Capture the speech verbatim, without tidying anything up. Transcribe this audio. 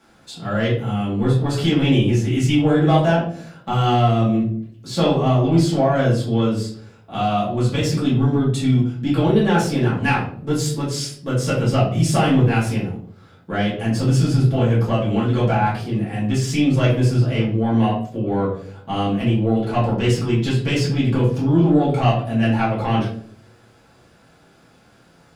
All right. Um, where's where's Chiellini? Is is he worried about that? Um, so uh, Luis Suarez was uh, was basically rumored to be going to Nacional. Now let's let's let's set this up. He signed with Nacional, right? And so this is his boyhood club. He wanted to go back, and, and this seems like this is a warm up for um, any World Cup, or basically just basically to go through the World Cup and then have a contract.